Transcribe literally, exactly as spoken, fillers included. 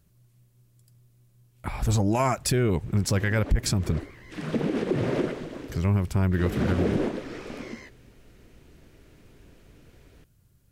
Oh, there's a lot, too. And it's like, I gotta pick something. Because I don't have time to go through everything.